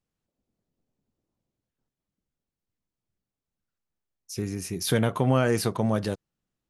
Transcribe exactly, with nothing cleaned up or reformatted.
Sí, sí, sí. Suena como a eso, como allá.